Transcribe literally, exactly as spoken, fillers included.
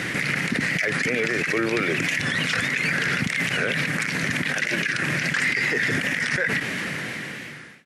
I think it is bulbul. Huh?